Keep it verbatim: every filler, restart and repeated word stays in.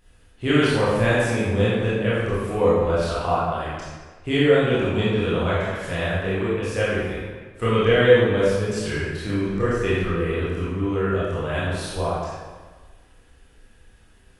Here is more fancy wind than ever before blessed a hot night. Here under the wind of an electric fan they witnessed everything, from a burial in Westminster to the birthday parade of the ruler of the land of Swat.